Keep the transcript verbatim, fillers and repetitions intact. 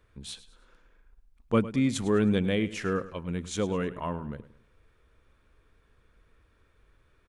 but these were in the nature of an auxiliary armament.